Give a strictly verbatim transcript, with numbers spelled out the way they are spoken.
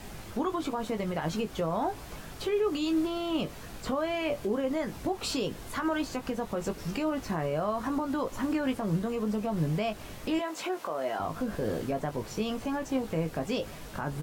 물어보시고 하셔야 됩니다. 아시겠죠? 칠육이이 님, 저의 올해는 복싱 삼월에 시작해서 벌써 구 개월 차예요. 한 번도 삼 개월 이상 운동해 본 적이 없는데 일 년 채울 거예요. 흐흐. 여자 복싱 생활체육대회까지 가수